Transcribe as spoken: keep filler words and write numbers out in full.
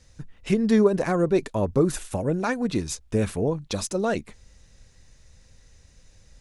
Hindu and Arabic are both foreign languages, therefore just alike.